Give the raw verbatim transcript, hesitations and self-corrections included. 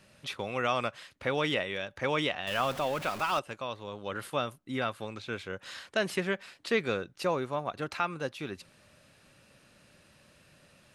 穷，然后呢陪我演员陪我演，然后到我长大了才告诉我我是万亿万富翁的事实。但其实这个教育方法就是他们在剧里